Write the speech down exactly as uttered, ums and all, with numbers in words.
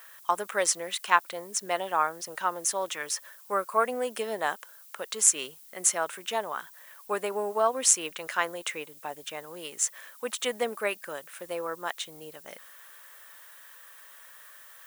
All the prisoners, captains, men-at-arms, and common soldiers were accordingly given up, put to sea, and sailed for Genoa, where they were well received and kindly treated by the Genoese, which did them great good, for they were much in need of it.